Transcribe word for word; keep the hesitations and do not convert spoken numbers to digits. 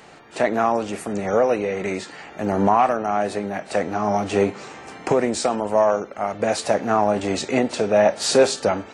technology from the early eighties, and they're modernizing that technology, putting some of our uh, best technologies into that system.